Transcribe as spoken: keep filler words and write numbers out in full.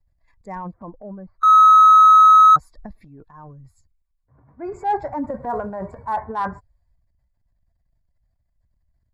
down from almost just a few hours. Research and development at Labs